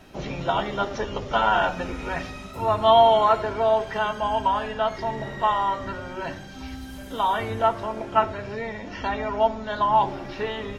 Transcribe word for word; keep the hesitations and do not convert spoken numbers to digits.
Il a il padre, وموعد الروح كما ليلة القدر. ليلة القدر خير من العرش.